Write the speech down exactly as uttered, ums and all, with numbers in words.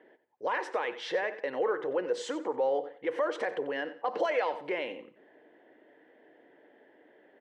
Last I checked, in order to win the Super Bowl, you first have to win a playoff game.